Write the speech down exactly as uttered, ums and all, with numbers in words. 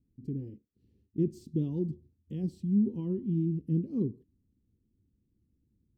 today. It's spelled S U R E and oak.